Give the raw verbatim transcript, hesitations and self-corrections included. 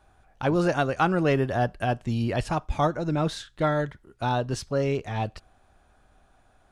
I will say, like, unrelated, at, at the, I saw part of the Mouse Guard uh, display at